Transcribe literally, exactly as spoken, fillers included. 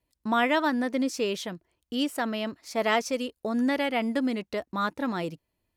മഴ വന്നതിനു ശേഷം ഈ സമയം ശരാശരി ഒന്നര രണ്ടു മിനിറ്റ് മാത്രമായിരിക്കും.